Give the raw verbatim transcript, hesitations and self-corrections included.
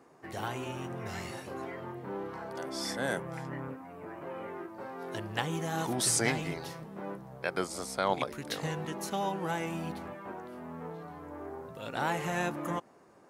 Dying man. A simp. A night after Who's singing? Night, that doesn't sound we like pretend them. It's all right, but I have grown.